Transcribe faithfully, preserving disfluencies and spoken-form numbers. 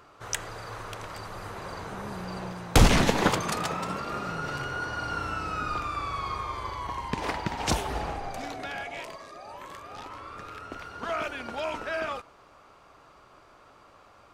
Running won't help.